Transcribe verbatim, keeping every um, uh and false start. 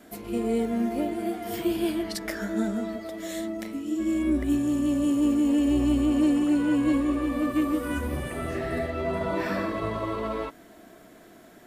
And if it can't be me,